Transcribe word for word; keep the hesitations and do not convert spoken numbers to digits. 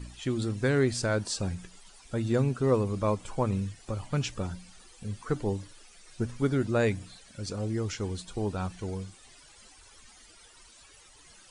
She was a very sad sight, a young girl of about twenty, but hunchbacked and crippled, with withered legs, as Alyosha was told afterward.